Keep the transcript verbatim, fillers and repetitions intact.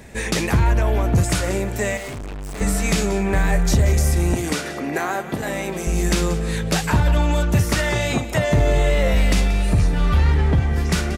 And I don't want the same thing as you, not chasing you, I'm not blaming you, but I don't want the same thing.